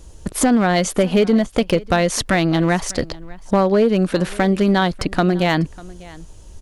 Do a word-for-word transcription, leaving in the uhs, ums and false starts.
At sunrise they hid in a thicket by a spring and rested, while waiting for the friendly night to come again.